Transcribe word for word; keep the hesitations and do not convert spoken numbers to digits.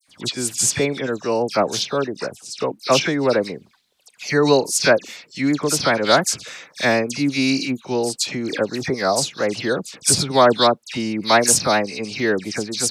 which is the same integral that we're starting with. So I'll show you what I mean. Here we'll set u equal to sine of x and dv equal to everything else right here. This is why I brought the minus sign in here, because it just